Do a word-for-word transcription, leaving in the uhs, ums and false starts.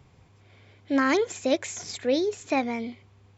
nine six three seven.